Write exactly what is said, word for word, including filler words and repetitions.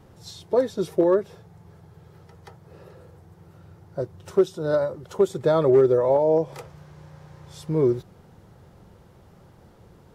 splices for it. I twist it, uh, twist it down to where they're all smooth.